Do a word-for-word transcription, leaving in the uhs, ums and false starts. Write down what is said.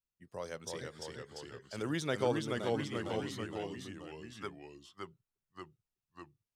You probably haven't seen it. And the reason I call this, I call this, I call this, I call this, was the the the